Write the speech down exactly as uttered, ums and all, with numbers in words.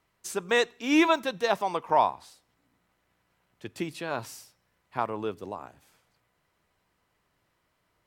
submit even to death on the cross to teach us how to live the life.